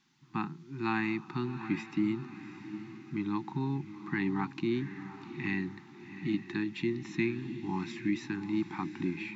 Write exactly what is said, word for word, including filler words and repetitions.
Mak Lai Peng Christine, Milenko Prvacki and Inderjit Singh was recently published.